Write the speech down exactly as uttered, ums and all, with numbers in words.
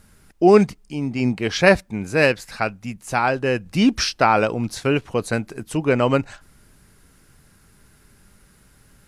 Und in den Geschäften selbst hat die Zahl der Diebstähle um zwölf Prozent zugenommen.